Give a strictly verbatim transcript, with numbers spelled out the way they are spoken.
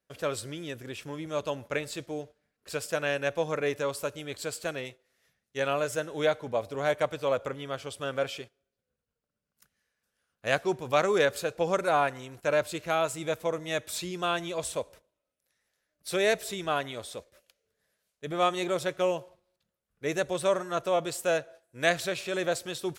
chtěl zmínit, když mluvíme o tom principu křesťané, nepohrdejte ostatními křesťany, je nalezen u Jakuba v druhé kapitole, prvním až osmém verši. A Jakub varuje před pohrdáním, které přichází ve formě přijímání osob. Co je přijímání osob? Kdyby vám někdo řekl, dejte pozor na to, abyste nehřešili ve smyslu